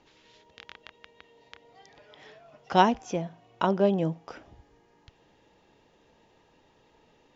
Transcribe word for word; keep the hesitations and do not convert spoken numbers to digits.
катя огонек